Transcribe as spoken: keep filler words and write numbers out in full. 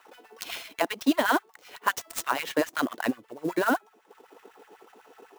Ja, Bettina hat zwei Schwestern und einen Bruder.